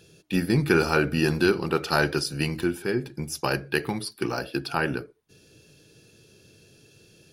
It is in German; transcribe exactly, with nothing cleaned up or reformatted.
Die Winkelhalbierende unterteilt das Winkelfeld in zwei deckungsgleiche Teile.